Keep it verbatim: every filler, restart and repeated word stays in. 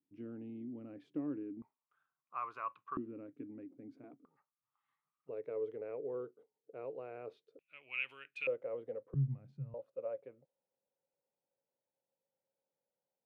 journey, when I started, I was out to prove that I could make things happen. Like I was going to outwork, outlast, whatever it took. I was going to prove myself that I could